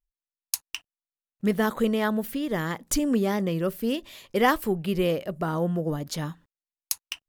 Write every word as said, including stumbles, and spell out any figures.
Mithako-inĩ ya mũbira, timu ya Nairobi ĩrabungire bao mũgwanja.